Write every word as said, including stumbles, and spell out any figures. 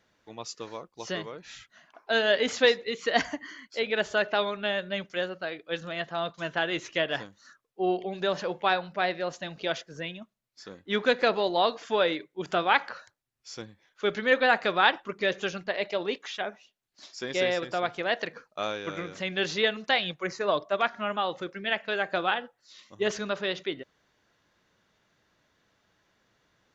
um maço de tabaco lá Sim. para baixo. Uh, isso foi. Isso é, é engraçado que estavam na, na empresa, tá, hoje de manhã estavam a comentar isso, que era o, um deles, o pai, um pai deles tem um quiosquezinho. Sim. E o que acabou logo foi o tabaco. Sim. Foi a primeira coisa a acabar, porque as pessoas não têm aquele líquido, sabes? Sim, que sim, é sim, o tabaco sim. elétrico. Ah, yeah, porque yeah. sem energia não tem, por isso foi logo. O tabaco normal foi a primeira coisa a acabar, uhum. e a segunda foi as pilhas.